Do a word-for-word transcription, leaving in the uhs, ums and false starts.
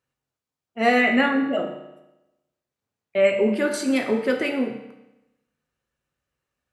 É, não, então, eh, o que eu tinha o que eu tenho